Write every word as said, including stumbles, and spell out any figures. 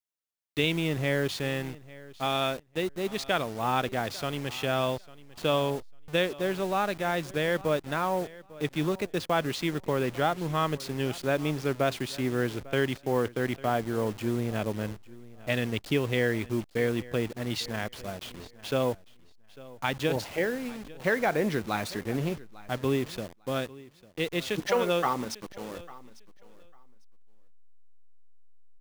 Damian Harrison. Uh, they, they just got a lot of guys. Sonny Michel. So there, there's a lot of guys there. But now, if you look at this wide receiver core, they dropped Muhammad Sanu. So that means their best receiver is a thirty-four or thirty-five-year-old Julian Edelman and a N'Keal Harry who barely played any snaps last year. So I just well, Harry Harry got injured last year, didn't he? I believe so. But it, it's just one of those. Promise before.